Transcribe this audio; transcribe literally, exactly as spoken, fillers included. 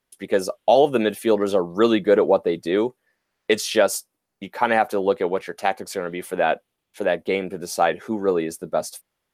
because all of the midfielders are really good at what they do. It's just, you kind of have to look at what your tactics are going to be for that, for that game to decide who really is the best